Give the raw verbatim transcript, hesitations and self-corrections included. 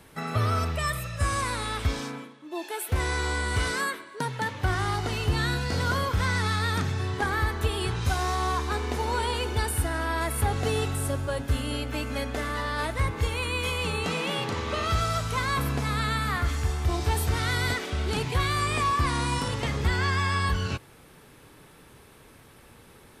Bukas na, bukas na mapapawi ang luha. Bakit ba ako'y nasasabik sa pag-ibig na darating? Bukas na, bukas na, ligaya'y ganap.